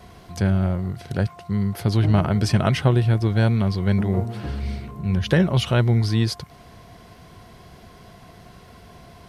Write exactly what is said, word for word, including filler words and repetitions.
Der, vielleicht versuche ich mal ein bisschen anschaulicher zu werden. Also wenn du eine Stellenausschreibung siehst,